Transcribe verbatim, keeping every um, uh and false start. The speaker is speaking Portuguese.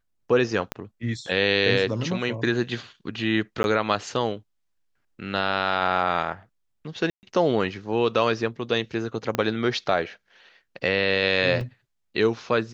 Por exemplo, Isso. Penso é, da tinha mesma uma forma. empresa de, de programação na. Não precisa nem ir tão longe. Vou dar um exemplo da empresa que eu trabalhei no meu estágio. É, Uhum. eu fazia.